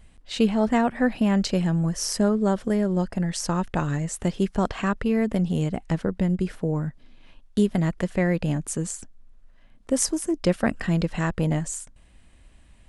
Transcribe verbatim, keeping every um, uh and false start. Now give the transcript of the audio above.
She held out her hand to him with so lovely a look in her soft eyes that he felt happier than he had ever been before, even at the fairy dances. This was a different kind of happiness.